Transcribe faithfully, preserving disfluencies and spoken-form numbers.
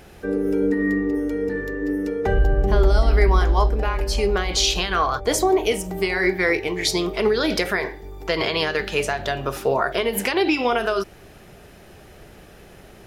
Hello everyone, welcome back to my channel. This one is very, very interesting and really different than any other case I've done before. And it's gonna be one of those